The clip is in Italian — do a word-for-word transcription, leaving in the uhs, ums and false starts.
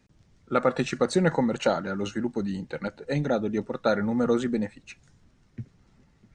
La partecipazione commerciale allo sviluppo di Internet è in grado di apportare numerosi benefici.